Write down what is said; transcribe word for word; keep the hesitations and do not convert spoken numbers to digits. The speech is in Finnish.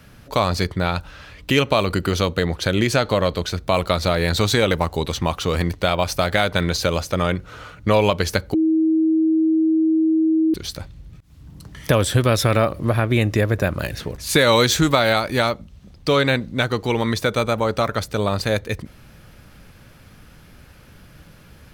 mukaan sitten nämä kilpailukykysopimuksen lisäkorotukset palkansaajien sosiaalivakuutusmaksuihin, niin tämä vastaa käytännössä sellaista noin nolla pilkku kuusi. Tämä olisi hyvä saada vähän vientiä vetämään ensi vuonna. Se olisi hyvä ja, ja toinen näkökulma, mistä tätä voi tarkastella on se, että, että